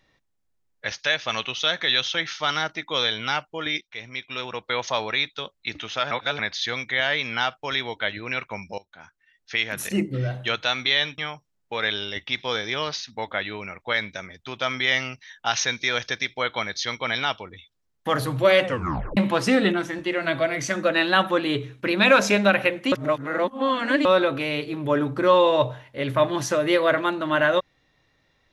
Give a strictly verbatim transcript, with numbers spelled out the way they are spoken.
Estefano, tú sabes que yo soy fanático del Napoli, que es mi club europeo favorito, y tú sabes la conexión que hay Napoli-Boca Junior con Boca. Fíjate, Sí, claro. yo también ¿no? por el equipo de Dios, Boca Junior. Cuéntame, ¿tú también has sentido este tipo de conexión con el Napoli? Por supuesto, imposible no sentir una conexión con el Napoli, primero siendo argentino, todo lo que involucró el famoso Diego Armando Maradona.